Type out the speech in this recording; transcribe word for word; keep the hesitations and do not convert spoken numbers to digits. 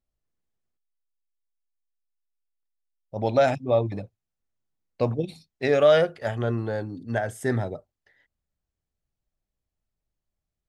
طب والله حلو قوي ده. طب بص، ايه رأيك احنا ن- نقسمها بقى؟